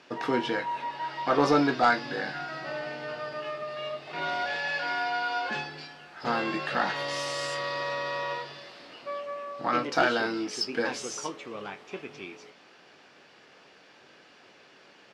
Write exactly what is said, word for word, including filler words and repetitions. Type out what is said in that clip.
the project. What was on the back there? Handicrafts. One of Thailand's best. Agricultural activities.